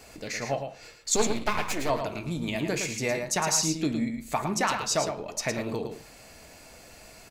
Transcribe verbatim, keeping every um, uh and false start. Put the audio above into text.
的时候，所以大致要等一年的时间，加息对于房价的效果才能够